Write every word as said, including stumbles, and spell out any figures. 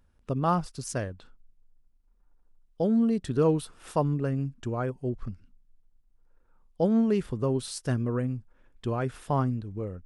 The Master said, "Only to those fumbling do I open. Only for those stammering do I find a word."